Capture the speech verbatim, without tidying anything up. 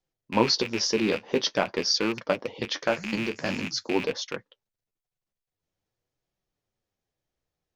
Most of the city of Hitchcock is served by the Hitchcock Independent School District.